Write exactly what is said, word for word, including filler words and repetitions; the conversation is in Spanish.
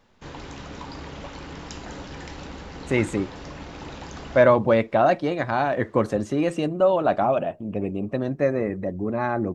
Sí, sí. Pero pues cada quien, ajá, Scorsese sigue siendo la cabra, independientemente de, de alguna